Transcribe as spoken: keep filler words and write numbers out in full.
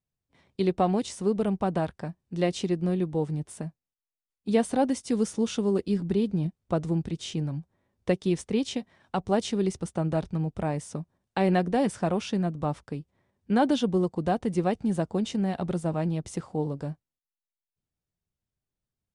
Или помочь с выбором подарка для очередной любовницы. Я с радостью выслушивала их бредни по двум причинам. Такие встречи оплачивались по стандартному прайсу, а иногда и с хорошей надбавкой. Надо же было куда-то девать незаконченное образование психолога.